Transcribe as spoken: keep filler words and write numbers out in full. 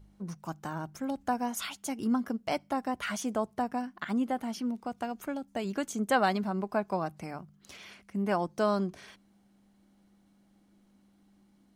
묶었다가 풀렀다가 살짝 이만큼 뺐다가 다시 넣었다가 아니다 다시 묶었다가 풀렀다. 이거 진짜 많이 반복할 것 같아요. 근데 어떤